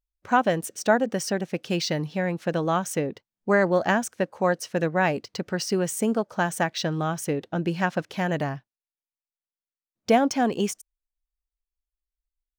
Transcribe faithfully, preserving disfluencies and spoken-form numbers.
Province started the certification hearing for the lawsuit, where it will ask the courts for the right to pursue a single class action lawsuit on behalf of Canada. Downtown East